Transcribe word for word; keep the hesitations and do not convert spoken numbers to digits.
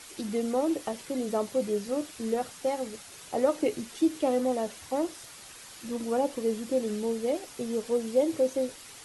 ils demandent à ce que les impôts des autres leur servent, alors qu'ils quittent carrément la France. Donc voilà, pour éviter les mauvais, et ils reviennent quand c'est